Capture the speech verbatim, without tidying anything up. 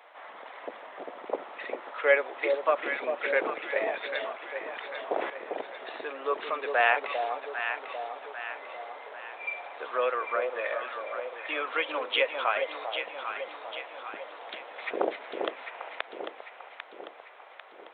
It's incredible. This puppy is incredibly fast. Just a look from the back. The rotor right there. The original jet pipe.